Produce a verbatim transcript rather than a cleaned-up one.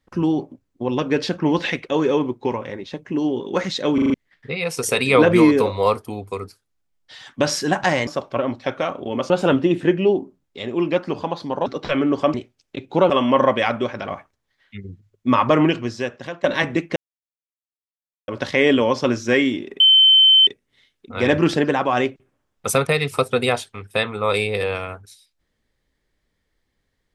شكله والله بجد شكله مضحك قوي قوي بالكرة، يعني شكله وحش قوي. ليه يا اسطى سريع لا بي وبيقطم ار اتنين برضه. بس لا يعني بس بطريقه مضحكه، ومثلا مثلا لما تيجي في رجله يعني قول جات له خمس مرات قطع منه خمس، يعني الكرة لما مره بيعدي واحد على واحد. مم. مع بايرن ميونخ بالذات تخيل كان قاعد دكه، متخيل لو وصل ازاي ايوه. جنابري وسانيه بيلعبوا عليه. بس انا متهيألي الفترة دي عشان فاهم اللي هو ايه،